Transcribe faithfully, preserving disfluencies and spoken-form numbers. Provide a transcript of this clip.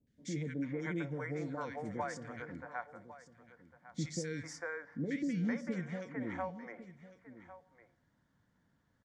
She had been waiting her whole life for this to happen. She says, maybe you can help me.